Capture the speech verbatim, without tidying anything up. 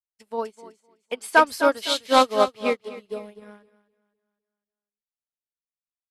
voices, and some sort of struggle appeared to be going on.